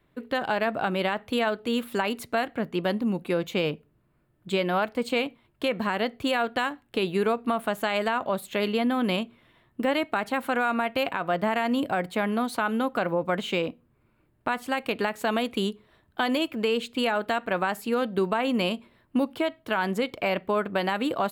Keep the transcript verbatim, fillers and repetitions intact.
સંયુક્ત અરબ અમીરાતથી આવતી ફ્લાઇટ્સ પર પ્રતિબંધ મૂક્યો છે, જેનો અર્થ છે કે ભારતથી આવતા કે યુરોપમાં ફસાયેલા ઓસ્ટ્રેલિયનોને ઘરે પાછા ફરવા માટે આ વધારાની અડચણનો સામનો કરવો પડશે. પાછલા કેટલાક સમયથી અનેક દેશથી આવતા પ્રવાસીઓ દુબઈને મુખ્ય ટ્રાન્ઝિટ એરપોર્ટ બનાવી